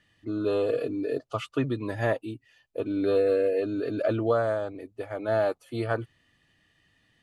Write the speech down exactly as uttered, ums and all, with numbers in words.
ال- ال- التشطيب النهائي، ال- ال- الألوان، الدهانات فيها